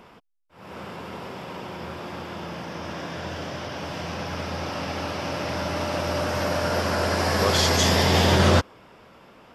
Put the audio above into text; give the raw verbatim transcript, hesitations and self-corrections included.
Dość.